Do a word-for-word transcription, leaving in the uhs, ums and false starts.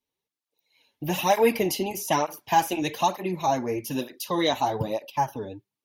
The highway continues south, passing the Kakadu Highway to the Victoria Highway at Katherine.